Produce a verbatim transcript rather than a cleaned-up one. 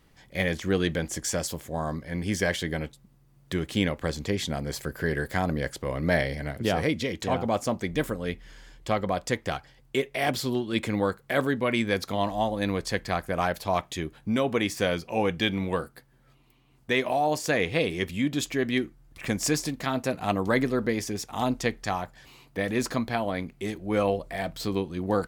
and it's really been successful for him. And he's actually going to do a keynote presentation on this for Creator Economy Expo in May. And I would yeah. say, hey, Jay, talk yeah. about something differently. Talk about TikTok. It absolutely can work. Everybody that's gone all in with TikTok that I've talked to, nobody says, oh, it didn't work. They all say, hey, if you distribute consistent content on a regular basis on TikTok that is compelling, it will absolutely work.